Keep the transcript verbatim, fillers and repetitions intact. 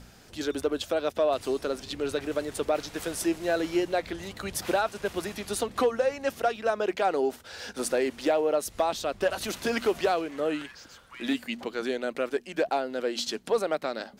żeby zdobyć fraga w pałacu. Teraz widzimy, że zagrywa nieco bardziej defensywnie, ale jednak Liquid sprawdza te pozycje i to są kolejne fragi dla Amerykanów. Zostaje biały oraz Pasza, teraz już tylko biały, no i Liquid pokazuje naprawdę idealne wejście, pozamiatane.